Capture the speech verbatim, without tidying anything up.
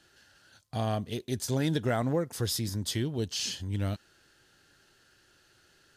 Um, it, it's laying the groundwork for season two, which, you know,